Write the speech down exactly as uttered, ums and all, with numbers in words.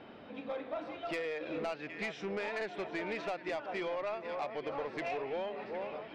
και να ζητήσουμε έστω την ίστατη αυτή ώρα από τον Πρωθυπουργό